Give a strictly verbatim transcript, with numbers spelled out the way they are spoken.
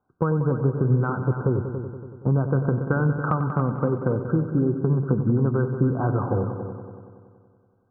explains that this is not the case, and that their concerns come from a place of appreciation for the university as a whole.